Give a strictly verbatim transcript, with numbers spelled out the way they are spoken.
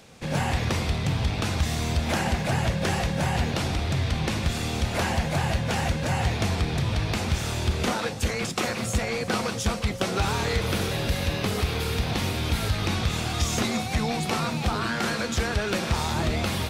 Can't be saved, I'm a junkie for life. She fuels my fire and adrenaline high.